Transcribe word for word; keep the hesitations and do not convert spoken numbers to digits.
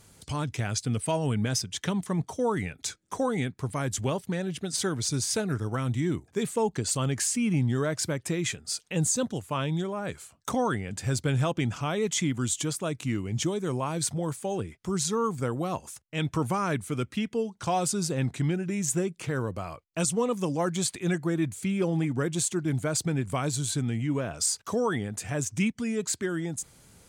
Podcast and the following message come from Corient. Corient provides wealth management services centered around you. They focus on exceeding your expectations and simplifying your life. Corient has been helping high achievers just like you enjoy their lives more fully, preserve their wealth, and provide for the people, causes, and communities they care about. As one of the largest integrated fee-only registered investment advisors in the U S, Corient has deeply experienced